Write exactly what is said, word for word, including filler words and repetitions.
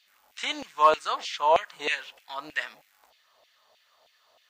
thin balls of short hair on them.